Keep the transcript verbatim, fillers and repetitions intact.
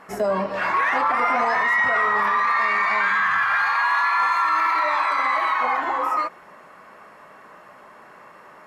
So, thank you for coming out and supporting me. And, um, I'll see you throughout the night when I'm hosting.